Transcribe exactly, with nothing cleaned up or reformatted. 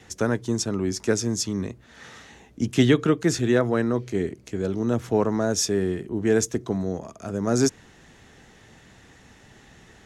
están aquí en San Luis, que hacen cine, y que yo creo que sería bueno que, que de alguna forma se hubiera este como, además de